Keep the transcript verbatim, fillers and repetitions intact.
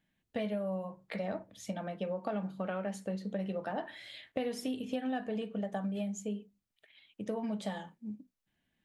pero creo, si no me equivoco, a lo mejor ahora estoy súper equivocada, pero sí, hicieron la película también, sí, y tuvo mucha,